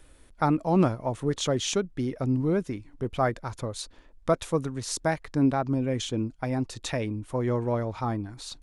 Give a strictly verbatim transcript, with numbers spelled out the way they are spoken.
"An honour of which I should be unworthy," replied Athos, "but for the respect and admiration I entertain for your Royal Highness."